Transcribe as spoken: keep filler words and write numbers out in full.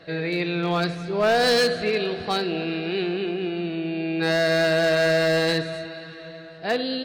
الوسواس الخناس